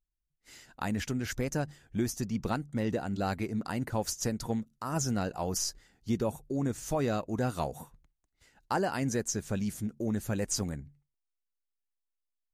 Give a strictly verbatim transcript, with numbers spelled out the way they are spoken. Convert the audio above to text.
Eine Stunde später löste die Brandmeldeanlage im Einkaufszentrum Arsenal aus, jedoch ohne Feuer oder Rauch. Alle Einsätze verliefen ohne Verletzungen.